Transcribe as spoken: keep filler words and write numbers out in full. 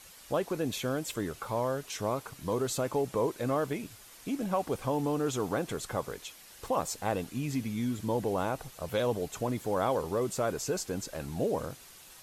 Like with insurance for your car, truck, motorcycle, boat, and R V. Even help with homeowners or renters coverage. Plus, add an easy-to-use mobile app, available twenty-four hour roadside assistance, and more.